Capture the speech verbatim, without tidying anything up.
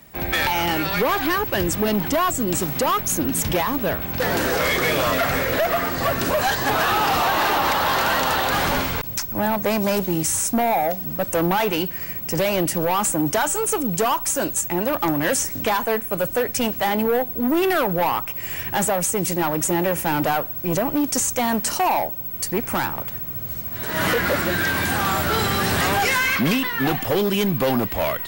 And what happens when dozens of dachshunds gather? Well, they may be small, but they're mighty. Today in Tsawwassen, dozens of dachshunds and their owners gathered for the thirteenth annual Wiener Walk. As our St. John Alexander found out, you don't need to stand tall to be proud. Meet Napoleon Bonaparte,